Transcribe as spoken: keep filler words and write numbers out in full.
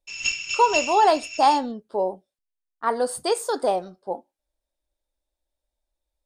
Come vola il tempo. Allo stesso tempo.